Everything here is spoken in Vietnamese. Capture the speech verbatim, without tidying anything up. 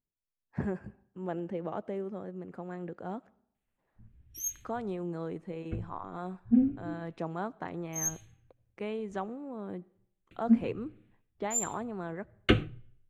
Mình thì bỏ tiêu thôi, mình không ăn được ớt. Có nhiều người thì họ ờ, trồng ớt tại nhà, cái giống ờ, ớt hiểm, trái nhỏ nhưng mà rất